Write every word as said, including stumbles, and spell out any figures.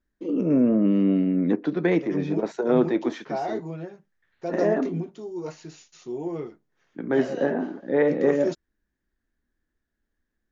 Hum, é tudo bem, tem É, mu é legislação, tem muito Constituição. cargo, né? Cada um É, tem muito assessor. mas é, É, e é, é, professor